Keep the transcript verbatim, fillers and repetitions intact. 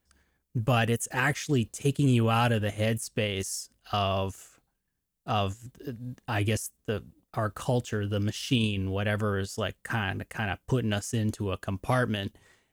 but it's actually taking you out of the headspace of, of, I guess the, our culture, the machine, whatever is like kind of, kind of putting us into a compartment.